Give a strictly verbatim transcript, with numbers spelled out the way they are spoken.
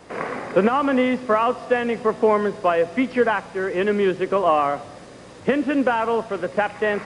The nominees for Outstanding Performance by a Featured Actor in a Musical are Hinton Battle for the Tap Dance